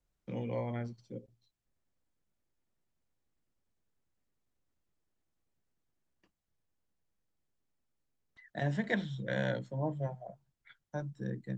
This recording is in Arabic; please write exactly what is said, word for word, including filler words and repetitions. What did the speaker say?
نقول اه انا عايز اختيار. انا فاكر آه، في مره حد كان